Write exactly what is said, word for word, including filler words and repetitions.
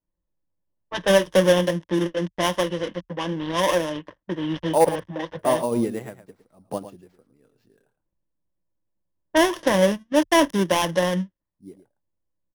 But the, like the random food and stuff, like is it just one meal or like do they usually oh, serve multiple? Oh, oh yeah, they have different, a bunch of different meals. Yeah. Okay, that's not too bad then. Yeah.